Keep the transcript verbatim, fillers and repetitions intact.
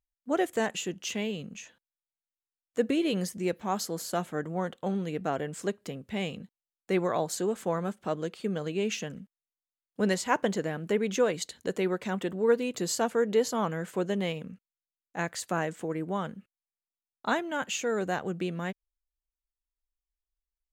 What if that should change? The beatings the apostles suffered weren't only about inflicting pain. They were also a form of public humiliation. When this happened to them, they rejoiced that they were counted worthy to suffer dishonor for the name. Acts five forty-one. I'm not sure that would be my